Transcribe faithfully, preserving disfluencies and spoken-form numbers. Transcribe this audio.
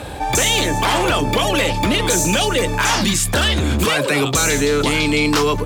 Bands on a roll it, niggas know that I be stunting. Funny thing about it is, you ain't even know it,